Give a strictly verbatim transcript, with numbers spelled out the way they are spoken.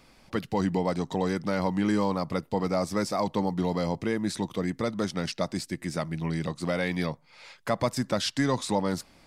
Opäť pohybovať okolo jedného milióna, predpovedá Zväz automobilového priemyslu, ktorý predbežné štatistiky za minulý rok zverejnil. Kapacita štyroch slovenských